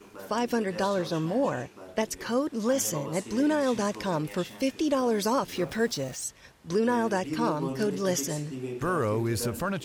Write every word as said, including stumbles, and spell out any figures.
five hundred dollars or more. That's code LISTEN at Blue Nile dot com for fifty dollars off your purchase. Blue Nile dot com, code LISTEN. Burrow is a furniture